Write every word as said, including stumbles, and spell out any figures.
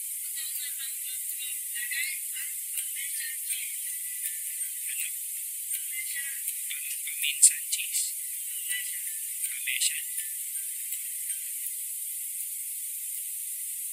Ano? Pam paminsan cheese. Parmesan.